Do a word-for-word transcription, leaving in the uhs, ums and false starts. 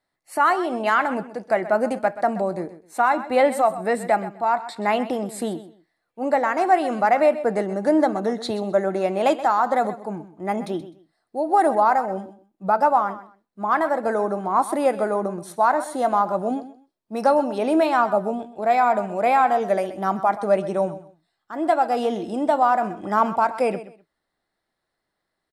சாயின் ஞான முத்துக்கள் பகுதி பத்தொன்பது, Sai pearls of wisdom part nineteen C. உங்கள் அனைவரையும் வரவேற்பதில் மிகுந்த மகிழ்ச்சி. உங்களுடைய நிலைத்த ஆதரவுக்கும் நன்றி. ஒவ்வொரு வாரமும் பகவான் மாணவர்களோடும் ஆசிரியர்களோடும் சுவாரஸ்யமாகவும் மிகவும் எளிமையாகவும் உரையாடும் உரையாடல்களை நாம் பார்த்து வருகிறோம். அந்த வகையில் இந்த வாரம் நாம் பார்க்க